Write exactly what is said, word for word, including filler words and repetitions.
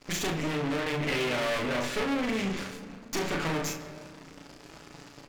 interested in learning a uh, you know, fairly difficult